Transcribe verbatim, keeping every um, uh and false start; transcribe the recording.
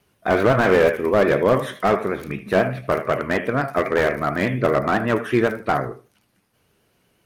Es van haver de trobar llavors altres mitjans per permetre el rearmament d'Alemanya Occidental.